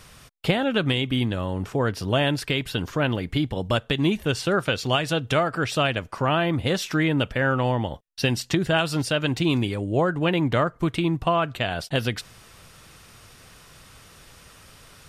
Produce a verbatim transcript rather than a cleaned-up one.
Canada may be known for its landscapes and friendly people, but beneath the surface lies a darker side of crime, history, and the paranormal. Since two thousand seventeen, the award-winning Dark Poutine podcast has explored